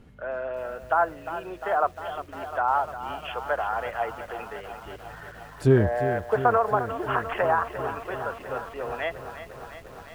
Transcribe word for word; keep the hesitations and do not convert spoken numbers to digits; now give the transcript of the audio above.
eh, dà il limite alla possibilità di scioperare ai dipendenti. Sì, eh, sì, questa sì, normativa sì, ha creato sì, in questa situazione